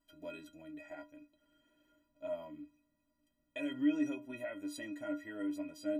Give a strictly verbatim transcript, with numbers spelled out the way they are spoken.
what is going to happen. Um, and I really hope we have the same kind of heroes on the Senate